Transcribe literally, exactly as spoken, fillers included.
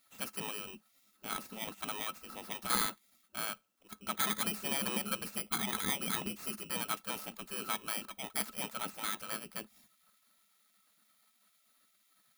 zestien miljoen. Ja, als de van de moord is vindt, ja, uh, dat alle additionele middelen beschikbaar en al die ambities die binnen dat kunst en cultuur zal blijven om echt internationaal te werken.